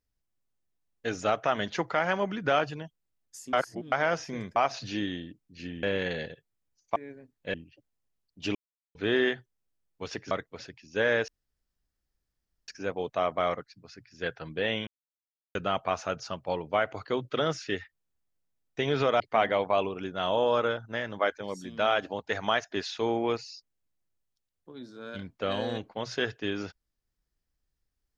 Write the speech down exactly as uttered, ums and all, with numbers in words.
Exatamente. O carro é a mobilidade, né? Sim, O sim, carro é com assim, certeza. fácil de, de, é, é, de locomover, você quiser a hora que você quiser, se quiser voltar, vai a hora que você quiser também. Você dá uma passada de São Paulo, vai, porque o transfer tem os horários de pagar o valor ali na hora, né? Não vai ter Sim, mobilidade, vão ter mais pessoas. pois é. Então, É, com certeza.